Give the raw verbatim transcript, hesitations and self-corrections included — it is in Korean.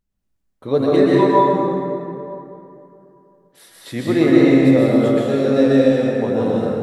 그거는 일본 지브리 애니메이션 최근에 보는